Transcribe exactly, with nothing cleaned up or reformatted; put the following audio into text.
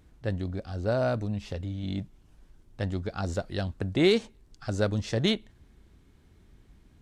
dan juga azabun syadid, dan juga azab yang pedih, azabun syadid.